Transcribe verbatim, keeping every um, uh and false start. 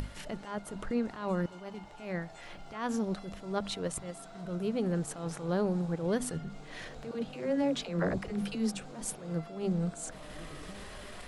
At that supreme hour, the wedded pair, dazzled with voluptuousness and believing themselves alone, were to listen. They would hear in their chamber a confused rustling of wings.